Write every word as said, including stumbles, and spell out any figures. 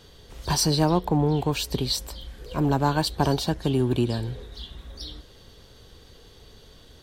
Passejava com un gos trist, amb la vaga esperança que li obriren.